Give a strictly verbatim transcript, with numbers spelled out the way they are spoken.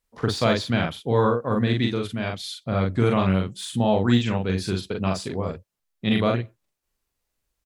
precise maps, or or maybe those maps uh, good on a small regional basis, but not statewide? Anybody?